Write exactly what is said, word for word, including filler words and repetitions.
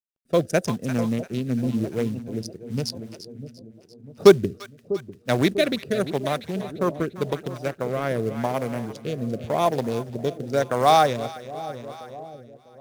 Folks, that's an interme intermediate range ballistic missile. Could be. Now, we've got to be careful not to interpret the book of Zechariah with modern understanding. The problem is the book of Zechariah